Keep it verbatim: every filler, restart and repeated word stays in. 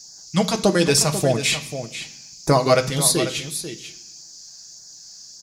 Nunca tomei, Nunca dessa, tomei fonte. dessa fonte. Então agora tenho então, sede. Agora tenho sede.